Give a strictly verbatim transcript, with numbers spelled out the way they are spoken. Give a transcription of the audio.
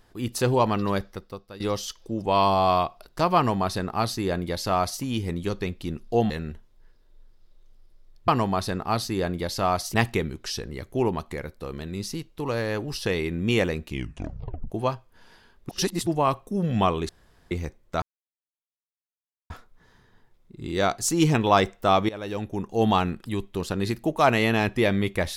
itse huomannut, että tota, jos kuvaa tavanomaisen asian ja saa siihen jotenkin oman tavanomaisen asian ja saa näkemyksen ja kulmakertoimen, niin siitä tulee usein mielenkiintoinen kuva. Mutta se kuvaa kummallista aihetta. Ja siihen laittaa vielä jonkun oman juttunsa, niin sitten kukaan ei enää tiedä, mikä se